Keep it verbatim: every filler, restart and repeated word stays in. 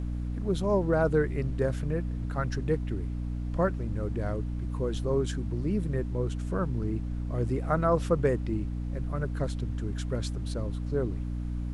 It was all rather indefinite and contradictory, partly, no doubt, because those who believe in it most firmly are the analphabeti and unaccustomed to express themselves clearly.